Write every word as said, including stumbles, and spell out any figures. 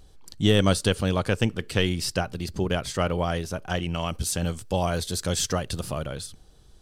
Yeah, most definitely. Like, I think the key stat that he's pulled out straight away is that eighty-nine percent of buyers just go straight to the photos.